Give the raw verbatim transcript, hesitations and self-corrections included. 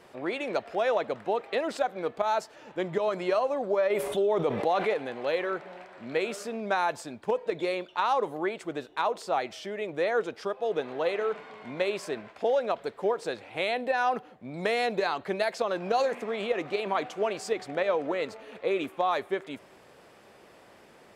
Reading the play like a book, intercepting the pass, then going the other way for the bucket, and then later, Mason Madsen put the game out of reach with his outside shooting. There's a triple, then later, Mason pulling up the court, says hand down, man down, connects on another three. He had a game-high twenty-six. Mayo wins eighty-five fifty.